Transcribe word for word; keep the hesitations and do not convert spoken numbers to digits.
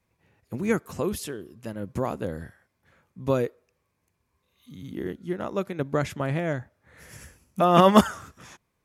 And we are closer than a brother, but you're you're not looking to brush my hair. Um,